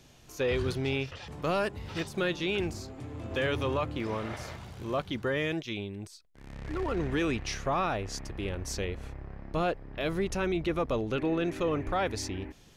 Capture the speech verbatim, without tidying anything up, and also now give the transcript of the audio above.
say it was me, but it's my jeans. They're the lucky ones. Lucky brand jeans. No one really tries to be unsafe, but every time you give up a little info and privacy,